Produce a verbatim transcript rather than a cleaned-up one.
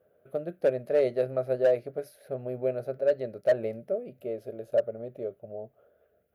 conductor entre ellas, más allá de que pues son muy buenos atrayendo talento y que eso les ha permitido como